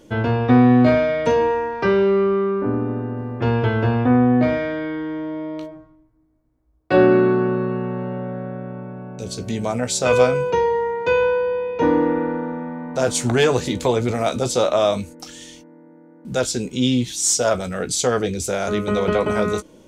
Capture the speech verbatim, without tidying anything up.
That's a B minor seven. That's really, believe it or not, that's a um, that's an E seven, or it's serving as that, even though I don't have the